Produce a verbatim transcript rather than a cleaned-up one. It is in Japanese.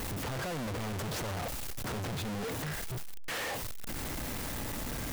高いんだ、この時は。